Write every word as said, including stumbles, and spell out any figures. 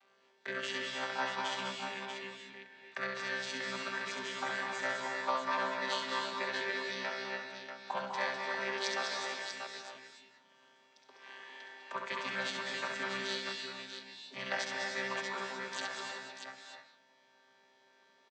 Porque tienes motivaciones en las que debemos profundizar.